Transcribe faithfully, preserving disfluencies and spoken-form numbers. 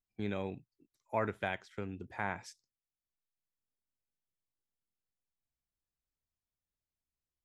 you know, artifacts from the past.